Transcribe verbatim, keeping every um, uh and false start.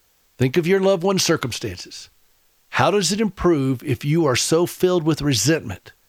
Think of your loved one's circumstances. How does it improve if you are so filled with resentment